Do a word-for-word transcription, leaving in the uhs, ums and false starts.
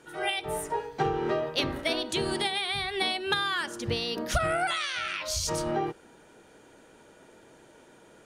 Fritz, if they do, then they must be crushed.